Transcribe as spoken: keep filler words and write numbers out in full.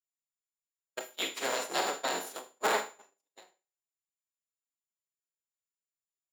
The future has never been so bright.